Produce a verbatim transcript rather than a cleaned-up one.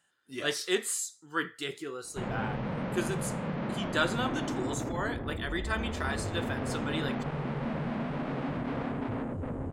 Yes. Like, it's ridiculously bad. Because it's... He doesn't have the tools for it. Like, every time he tries to defend somebody, like...